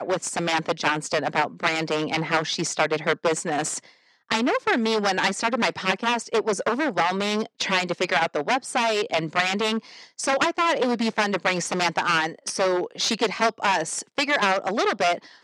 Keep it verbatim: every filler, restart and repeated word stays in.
with Samantha Johnston about branding and how she started her business. I know for me, when I started my podcast, it was overwhelming trying to figure out the website and branding. So I thought it would be fun to bring Samantha on so she could help us figure out a little bit